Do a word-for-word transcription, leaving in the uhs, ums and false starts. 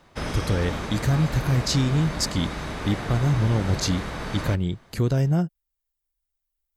たとえいかに高い地位につき、立派なものを持ち、いかに強大な